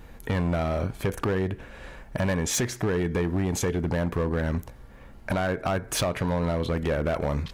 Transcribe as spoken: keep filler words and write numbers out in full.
in uh, fifth grade, and then in sixth grade they reinstated the band program, and I, I saw trombone and I was like, yeah, that one.